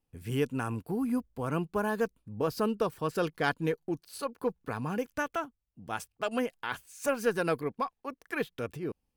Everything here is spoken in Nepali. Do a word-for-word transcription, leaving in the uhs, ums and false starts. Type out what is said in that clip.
भियतनामको यो परम्परागत वसन्त फसल काट्ने उत्सवको प्रामाणिकता त वास्तवमै आश्चर्यजनक रूपमा उत्कृष्ट थियो।